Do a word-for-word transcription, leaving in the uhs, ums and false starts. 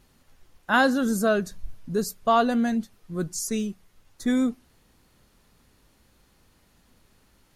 As a result, this Parliament would see two